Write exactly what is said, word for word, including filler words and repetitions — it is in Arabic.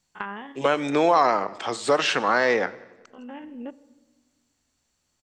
آه. ممنوعة، متهزرش معايا. والله النت.